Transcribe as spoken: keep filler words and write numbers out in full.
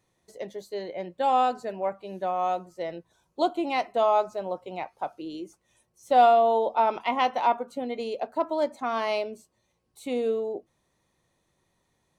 interested in dogs and working dogs and looking at dogs and looking at puppies. So um, I had the opportunity a couple of times to